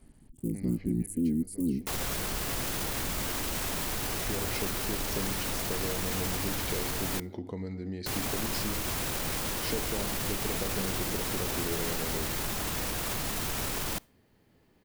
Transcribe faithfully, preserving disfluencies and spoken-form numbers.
Zdążymy się wydarzyć. Pierwsze wkrótce przedstawiamy nam wyjścia z budynku Komendy Miejskiej Policji. Trzecia do prowadzącej prokuratury rejonowej.